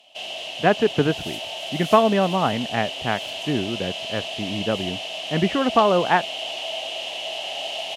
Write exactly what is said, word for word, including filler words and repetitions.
That's it for this week. You can follow me online at TaxStew, that's S T E W, and be sure to follow at